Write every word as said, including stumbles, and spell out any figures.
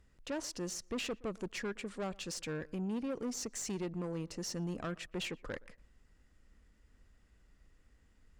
Justus, Bishop of the Church of Rochester, immediately succeeded Mellitus in the archbishopric.